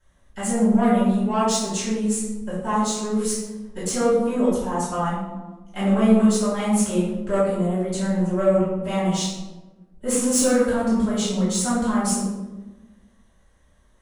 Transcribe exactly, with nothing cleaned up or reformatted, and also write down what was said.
As in warning, he watched the trees, the thatched roofs, the tilled fields pass by, and the way in which the landscape, broken at every turn of the road, vanished. This is a sort of contemplation which sometimes